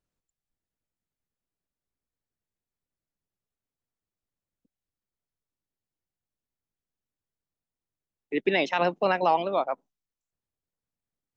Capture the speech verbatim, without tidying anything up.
ศิลปินแห่งชาติครับพวกนักร้องหรือเปล่าครับ